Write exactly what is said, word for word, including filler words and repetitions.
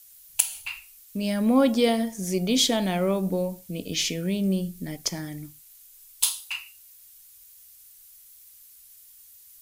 Mia moja zidisha na robo ni ishirini na tano.